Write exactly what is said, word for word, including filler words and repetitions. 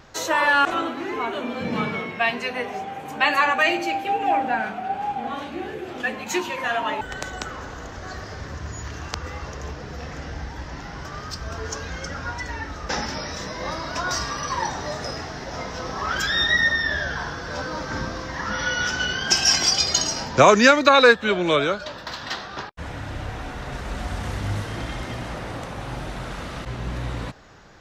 Aşağıya. Bence de. Ben arabayı çekeyim mi oradan? Ben de çek arabayı. Ya niye müdahale etmiyor bunlar ya?